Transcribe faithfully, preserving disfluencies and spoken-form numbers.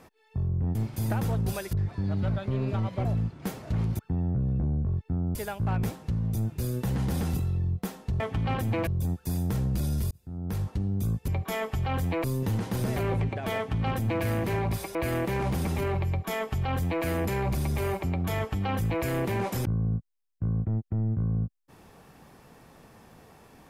Tapos bumalik. Naplatan yung nakabara. Silang kami.